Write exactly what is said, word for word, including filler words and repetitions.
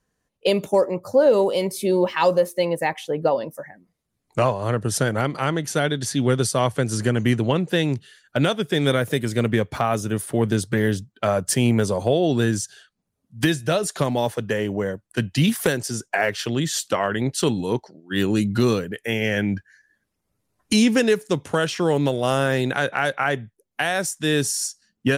important clue into how this thing is actually going for him. Oh, one hundred percent. I'm I'm excited to see where this offense is going to be. The one thing, another thing that I think is going to be a positive for this Bears uh, team as a whole is this does come off a day where the defense is actually starting to look really good. And even if the pressure on the line, I, I, I asked this